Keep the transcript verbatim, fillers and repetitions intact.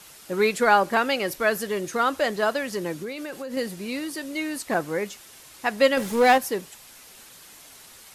The retrial coming as President Trump and others in agreement with his views of news coverage have been aggressive